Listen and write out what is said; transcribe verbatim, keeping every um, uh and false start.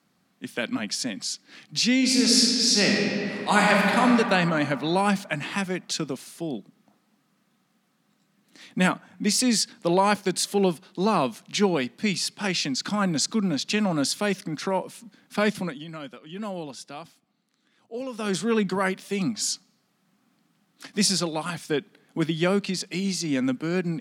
if that makes sense. Jesus said, I have come that they may have life and have it to the full. Now, this is the life that's full of love, joy, peace, patience, kindness, goodness, gentleness, faith, control, faithfulness. You know that. You know all the stuff. All of those really great things. This is a life that where the yoke is easy and the burden